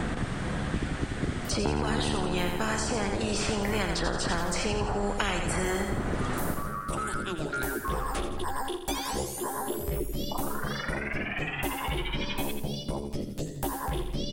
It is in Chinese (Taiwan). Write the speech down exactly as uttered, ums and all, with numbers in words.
疾管署也发现异性恋者常轻忽艾滋。